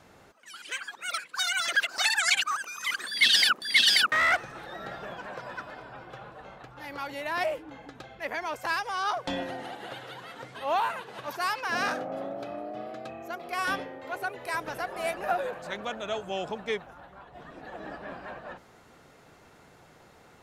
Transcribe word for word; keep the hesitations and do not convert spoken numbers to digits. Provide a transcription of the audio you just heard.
Này màu gì đây? Này phải màu xám không? Ủa? Màu xám mà. Xám cam. Có xám cam và xám đen nữa. Xanh Vân ở đâu? Vồ không kịp.